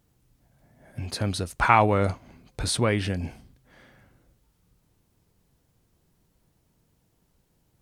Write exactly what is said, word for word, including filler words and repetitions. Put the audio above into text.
in terms of power, persuasion.